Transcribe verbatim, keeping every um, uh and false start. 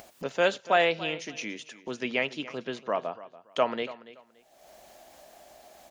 The first player he introduced was the Yankee Clippers brother, Dominic